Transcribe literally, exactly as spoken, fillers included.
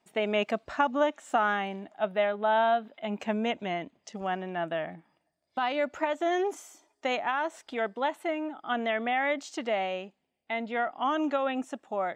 They make a public sign of their love and commitment to one another. By your presence, they ask your blessing on their marriage today and your ongoing support